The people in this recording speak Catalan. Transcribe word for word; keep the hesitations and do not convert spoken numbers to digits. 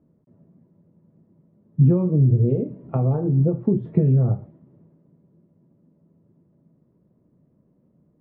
Jo vindré abans de fosquejar.